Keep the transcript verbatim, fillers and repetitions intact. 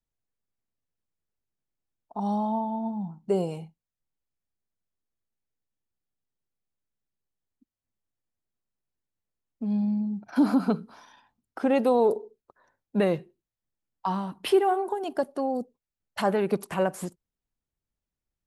아 네. 음. 그래도 네. 아 필요한 거니까 또 다들 이렇게 달라붙